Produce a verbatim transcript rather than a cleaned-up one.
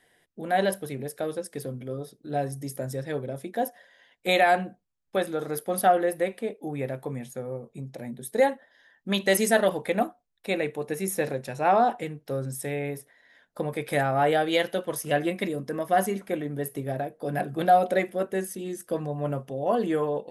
Una de las posibles causas, que son los, las distancias geográficas, eran pues los responsables de que hubiera comercio intraindustrial. Mi tesis arrojó que no, que la hipótesis se rechazaba, entonces como que quedaba ahí abierto por si alguien quería un tema fácil que lo investigara con alguna otra hipótesis como monopolio